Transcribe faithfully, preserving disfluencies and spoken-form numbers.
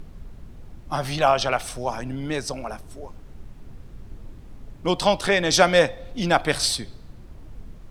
Un village à la fois, une maison à la fois. Notre entrée n'est jamais inaperçue.